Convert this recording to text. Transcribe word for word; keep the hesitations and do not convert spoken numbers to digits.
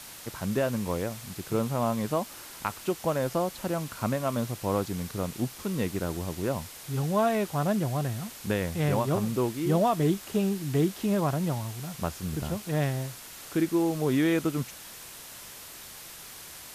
반대하는 거예요. 이제 그런 상황에서 악조건에서 촬영 감행하면서 벌어지는 그런 우픈 얘기라고 하고요. 영화에 관한 영화네요. 네, 예, 영화 감독이 영화 메이킹 메이킹에 관한 영화구나. 맞습니다. 그렇죠? 예. 그리고 뭐 이외에도 좀